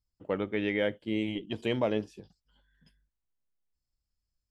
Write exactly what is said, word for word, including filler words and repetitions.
Recuerdo que llegué aquí, yo estoy en Valencia.